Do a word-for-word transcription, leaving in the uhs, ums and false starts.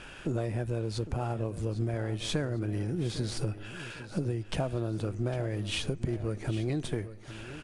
They have that as a part of the marriage ceremony. This is the, the covenant of marriage that people are coming into.